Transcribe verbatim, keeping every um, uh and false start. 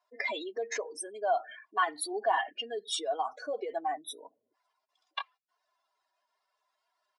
啃一个肘子，那个满足感真的绝了，特别的满足。